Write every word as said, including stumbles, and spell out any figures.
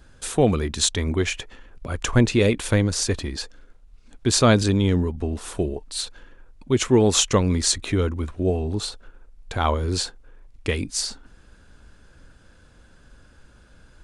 formerly distinguished by twenty-eight famous cities, besides innumerable forts, which were all strongly secured with walls, towers, gates,